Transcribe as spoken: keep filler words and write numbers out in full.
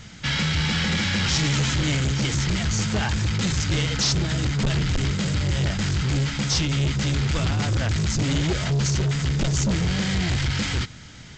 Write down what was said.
Жизни есть место извечной борьбе. Че Гевара смеется во сне.